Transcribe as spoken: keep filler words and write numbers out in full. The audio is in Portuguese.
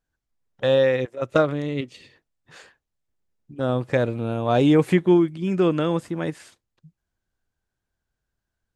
É, exatamente. Não, cara, não. Aí eu fico indo ou não, assim, mas